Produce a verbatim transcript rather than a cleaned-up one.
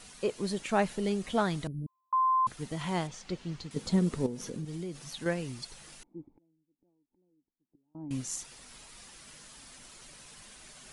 It was a trifle inclined on the with the hair sticking to the temples and the lids raised, displaying the dull glades of the eyes.